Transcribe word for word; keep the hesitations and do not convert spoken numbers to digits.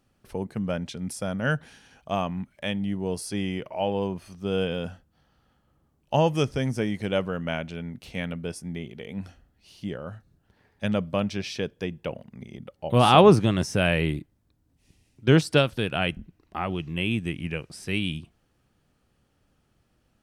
full convention center, um, and you will see all of the all of the things that you could ever imagine cannabis needing here, and a bunch of shit they don't need. Also. Well, I was gonna say there's stuff that I I would need that you don't see